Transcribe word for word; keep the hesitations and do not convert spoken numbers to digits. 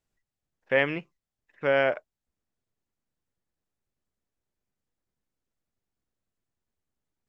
فاهمني؟ ف